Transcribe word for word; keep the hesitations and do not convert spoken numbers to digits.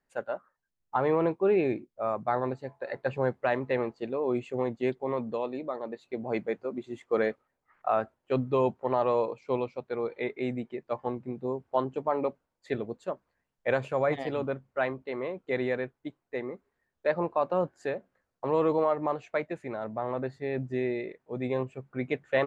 সমস্যাটা আমি মনে করি আহ, বাংলাদেশে একটা একটা সময় প্রাইম টাইমে ছিল, ওই সময় যে কোনো দলই বাংলাদেশকে ভয় পাইতো, বিশেষ করে আহ চোদ্দ পনেরো ষোলো সতেরো এই দিকে। তখন কিন্তু পঞ্চপাণ্ডব ছিল, বুঝছো? এরা সবাই হ্যাঁ ছিল হ্যাঁ। ওদের প্রাইম টাইমে, ক্যারিয়ারের পিক টাইমে। তো এখন কথা হচ্ছে আমরা ওরকম আর মানুষ পাইতেছি না। আর বাংলাদেশে যে অধিকাংশ ক্রিকেট ফ্যান